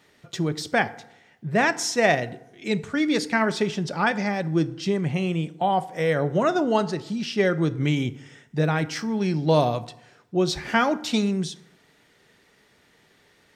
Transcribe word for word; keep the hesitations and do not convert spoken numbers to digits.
to expect. That said, in previous conversations I've had with Jim Haney off air, one of the ones that he shared with me that I truly loved was how teams